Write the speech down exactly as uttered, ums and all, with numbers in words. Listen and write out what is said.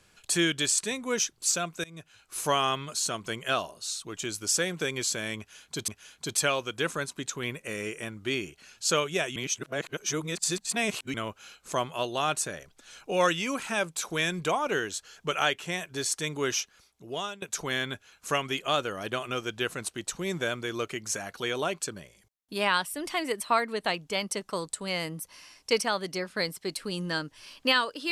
To distinguish something from something else, which is the same thing as saying to, to tell the difference between A and B. So, yeah, you know, from a latte. Or you have twin daughters, but I can't distinguish one twin from the other. I don't know the difference between them. They look exactly alike to me. Yeah, sometimes it's hard with identical twins to tell the difference between them. Now, here